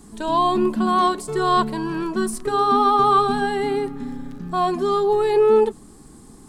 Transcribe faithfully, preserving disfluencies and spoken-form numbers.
Storm clouds darken the sky, and the wind